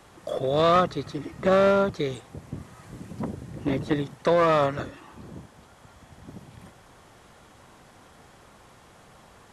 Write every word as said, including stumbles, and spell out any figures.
khó thì chỉ đỡ thì này chỉ to là